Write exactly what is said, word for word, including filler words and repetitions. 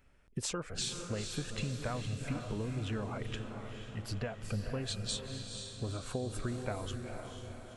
Its surface lay fifteen thousand feet below the zero height. Its depth in places was a full three thousand.